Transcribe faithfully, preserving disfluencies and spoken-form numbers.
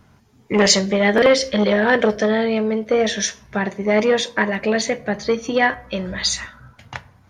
Los emperadores elevaban rutinariamente a sus partidarios a la clase patricia en masa.